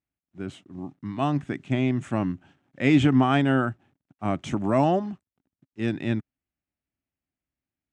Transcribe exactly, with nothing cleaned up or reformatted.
this monk that came from Asia Minor uh, to Rome in in